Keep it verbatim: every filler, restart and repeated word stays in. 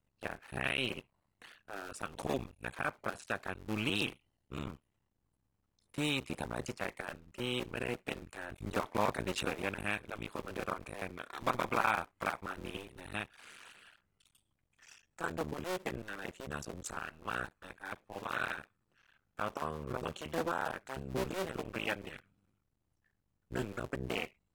อยากให้สังคมนะครับปราศจากการบูลลี่ที่ที่ทำร้ายจิตใจกันที่ไม่ได้เป็นการหยอกล้อกันเฉยๆนะฮะแล้วมีคนมาเดือดร้อนแทนบลาบลาประมาณนี้นะฮะการโดนบูลลี่เป็นอะไรที่น่าสงสารมากนะครับเพราะว่าเราต้องเราต้องคิดด้วยว่าการบูลลี่ในโรงเรียนเนี่ยหนึ่งเราเป็นเด็ก